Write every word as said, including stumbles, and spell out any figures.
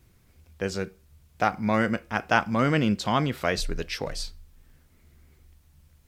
There's a that moment at that moment in time, you're faced with a choice.